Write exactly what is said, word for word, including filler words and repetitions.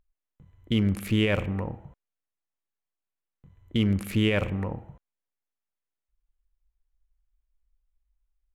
infierno, infierno.